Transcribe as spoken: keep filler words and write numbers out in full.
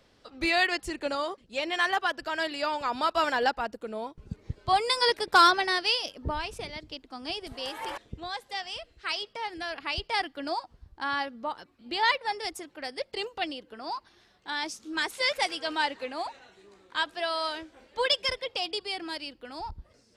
Beard வச்சிருக்கணும், என்ன நல்லா பாத்துக்கணும் இல்லையோ அவங்க அம்மா அப்பாவை நல்லா பாத்துக்கணும். பொண்ணுங்களுக்கு காமனாவே பாய்ஸ் எல்லாரும் கேட்டுக்கோங்க, இது பேசிக். மோஸ்டாவே ஹைட்டா இருந்தா ஹைட்டா இருக்கணும், பியர்ட் வந்து வச்சிருக்க கூடாது, ட்ரிம் பண்ணிருக்கணும், மசில்ஸ் அதிகமா இருக்கணும், அப்புறம் பிடிக்கிறதுக்கு டெடி பியர் மாதிரி இருக்கணும்,